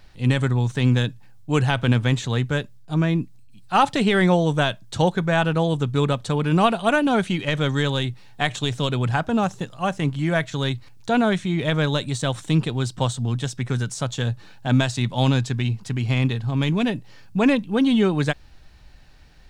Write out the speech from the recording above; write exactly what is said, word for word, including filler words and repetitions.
inevitable thing that would happen eventually. But, I mean, after hearing all of that talk about it, all of the build-up to it, and I, I don't know if you ever really actually thought it would happen. I, th- I think you actually don't know if you ever let yourself think it was possible just because it's such a, a massive honour to be to be handed. I mean, when it when it when you knew it was